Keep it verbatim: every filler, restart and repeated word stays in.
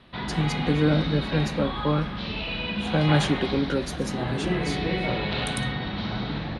since it is a reference word for pharmaceutical drug specifications.